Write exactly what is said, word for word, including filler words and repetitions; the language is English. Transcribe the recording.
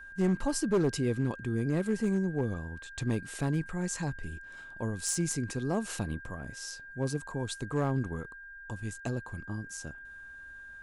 The impossibility of not doing everything in the world to make Fanny Price happy, or of ceasing to love Fanny Price, was of course the groundwork of his eloquent answer.